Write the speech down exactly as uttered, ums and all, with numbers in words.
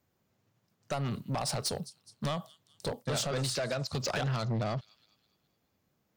dann war es halt so. Ne? So, ja, halt wenn ich da ganz kurz einhaken ja. darf.